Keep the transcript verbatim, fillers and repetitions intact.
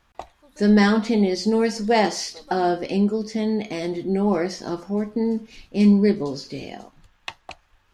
The mountain is northwest of Ingleton and north of Horton in Ribblesdale.